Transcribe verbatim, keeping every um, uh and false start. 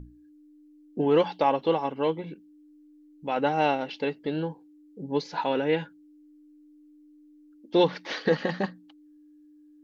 ورحت على طول على الراجل. بعدها اشتريت منه. ببص حواليا، تهت.